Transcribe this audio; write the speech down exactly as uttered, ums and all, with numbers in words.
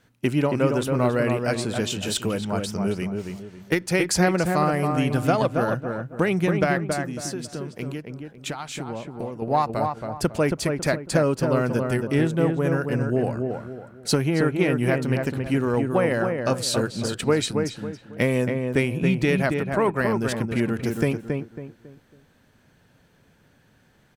If you don't, if know, you don't this know this one already, already I suggest you just go ahead and watch the movie. movie. It takes it having to find, find the developer, developer bring him bring back, back to the system, system and get, and get Joshua, Joshua or the Wappa to play tic-tac-toe to learn that there is no winner in war. So here, so here again, you have to make the computer aware of certain situations. And they, he did have to program this computer to think